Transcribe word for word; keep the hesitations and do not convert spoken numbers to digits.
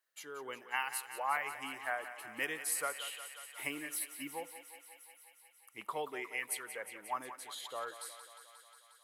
Sure, when asked why he had committed such heinous evil, he coldly answered that he wanted to start